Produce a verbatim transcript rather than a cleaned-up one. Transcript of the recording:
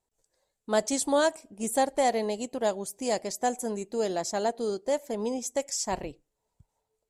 Matxismoak gizartearen egitura guztiak estaltzen dituela salatu dute feministek sarri.